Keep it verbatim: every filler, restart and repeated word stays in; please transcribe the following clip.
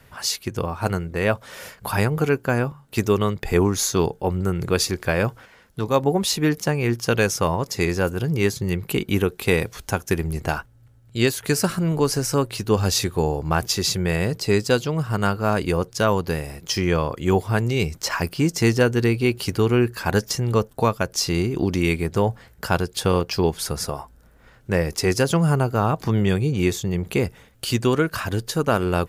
하시기도 하는데요. 과연 그럴까요? 기도는 배울 수 없는 것일까요? 누가복음 십일 장 일 절에서 제자들은 예수님께 이렇게 부탁드립니다. 예수께서 한 곳에서 기도하시고 마치심에 제자 중 하나가 여짜오되 주여 요한이 자기 제자들에게 기도를 가르친 것과 같이 우리에게도 가르쳐 주옵소서. 네, 제자 중 하나가 분명히 예수님께 기도를 가르쳐 달라고